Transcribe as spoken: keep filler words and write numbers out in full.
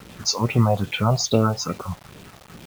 Its automated turnstiles are complete.